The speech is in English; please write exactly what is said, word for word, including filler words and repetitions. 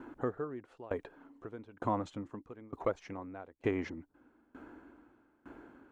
Her hurried flight prevented Coniston from putting the question on that occasion.